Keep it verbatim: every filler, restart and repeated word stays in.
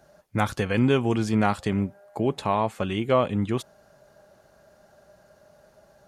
Nach der Wende wurde sie nach dem Gothaer Verleger in Just